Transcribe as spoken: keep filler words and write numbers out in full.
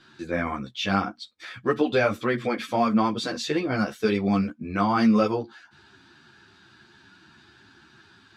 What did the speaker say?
there on the charts. Ripple down three point five nine percent, sitting around that thirty-one point nine level.